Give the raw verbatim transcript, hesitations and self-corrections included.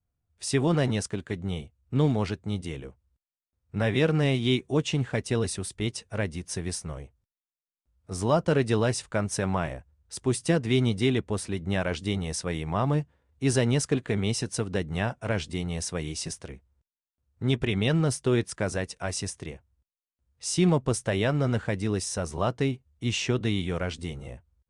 Всего на несколько дней, ну, может, неделю. Наверное, ей очень хотелось успеть родиться весной. Злата родилась в конце мая, спустя две недели после дня рождения своей мамы и за несколько месяцев до дня рождения своей сестры. Непременно стоит сказать о сестре. Сима постоянно находилась со Златой еще до ее рождения.